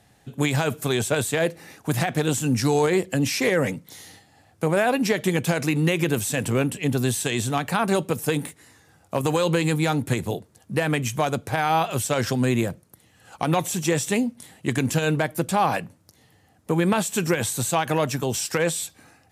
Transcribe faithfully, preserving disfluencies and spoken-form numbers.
we hopefully associate with happiness and joy and sharing. But without injecting a totally negative sentiment into this season, I can't help but think of the well-being of young people damaged by the power of social media. I'm not suggesting you can turn back the tide, but we must address the psychological stress